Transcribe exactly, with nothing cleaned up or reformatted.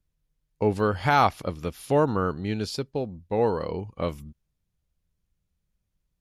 Over half of the former municipal borough of